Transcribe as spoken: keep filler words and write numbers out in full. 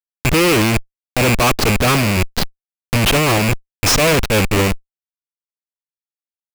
Barry had a box of dominoes, and John a solitaire board.